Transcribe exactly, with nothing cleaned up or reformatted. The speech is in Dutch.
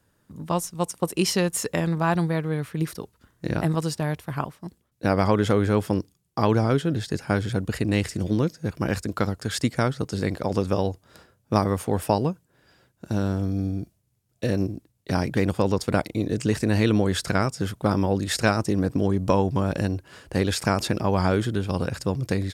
Wat, wat, wat is het en waarom werden we er verliefd op? Ja. En wat is daar het verhaal van? Ja, we houden sowieso van oude huizen. Dus dit huis is uit begin negentienhonderd. Zeg maar echt een karakteristiek huis. Dat is denk ik altijd wel waar we voor vallen. Um, en ja, ik weet nog wel dat we daar... In, het ligt in een hele mooie straat. Dus we kwamen al die straat in met mooie bomen. En de hele straat zijn oude huizen. Dus we hadden echt wel meteen